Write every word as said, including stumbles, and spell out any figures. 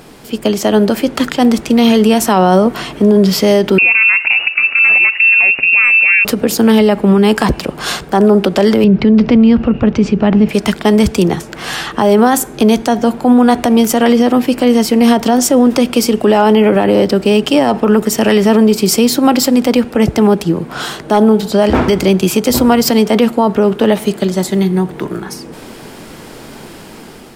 Fiscalizaron dos fiestas clandestinas el día sábado, en donde se detuvieron ocho personas en la comuna de Castro, dando un total de veintiún detenidos por participar de fiestas clandestinas. Además, en estas dos comunas también se realizaron fiscalizaciones a transeúntes que circulaban en horario de toque de queda, por lo que se realizaron dieciséis sumarios sanitarios por este motivo, dando un total de treinta y siete sumarios sanitarios como producto de las fiscalizaciones nocturnas.